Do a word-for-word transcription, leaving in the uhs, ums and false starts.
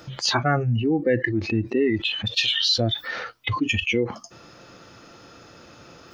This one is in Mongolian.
цагаан юу байдаг вүлээ дээ гэж хачирхсаар төхөж очив.